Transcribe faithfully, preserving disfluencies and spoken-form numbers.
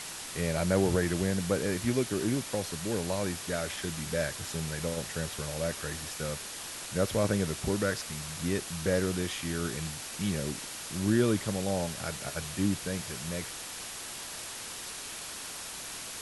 And I know we're ready to win. But if you look, if you look across the board, a lot of these guys should be back, assuming they don't transfer and all that crazy stuff. That's why I think if the quarterbacks can get better this year and, you know, really come along, I, I do think that next